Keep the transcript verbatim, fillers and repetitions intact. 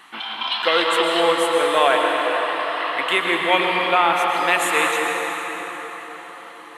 Go towards the light. And give me one last message.